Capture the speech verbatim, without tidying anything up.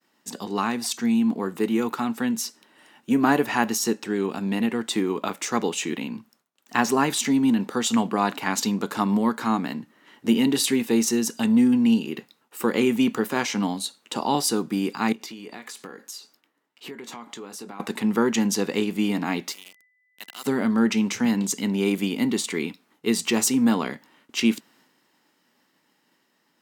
a live stream or video conference, you might have had to sit through a minute or two of troubleshooting. As live streaming and personal broadcasting become more common, the industry faces a new need for A V professionals to also be I T experts. Here to talk to us about the convergence of A V and I T and other emerging trends in the A V industry is Jesse Miller, Chief